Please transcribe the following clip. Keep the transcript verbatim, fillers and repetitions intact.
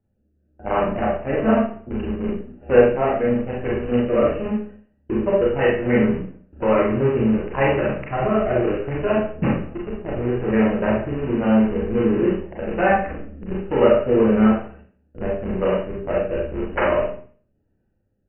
um, our paper, which is the first part being passive manipulation. We put the paper in by removing the paper cover over the printer. You just have a look around the back here, you know the little lid at the back. You just pull that forward enough, and that can go into the process of the file.